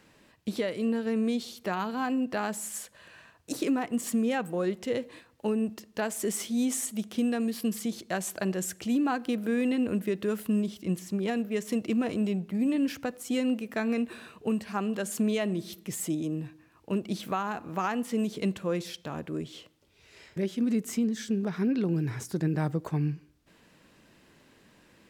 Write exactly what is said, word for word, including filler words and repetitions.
Ich erinnere mich daran, dass ich immer ins Meer wollte und dass es hieß, die Kinder müssen sich erst an das Klima gewöhnen und wir dürfen nicht ins Meer. Und wir sind immer in den Dünen spazieren gegangen und haben das Meer nicht gesehen. Und ich war wahnsinnig enttäuscht dadurch. Welche medizinischen Behandlungen hast du denn da bekommen?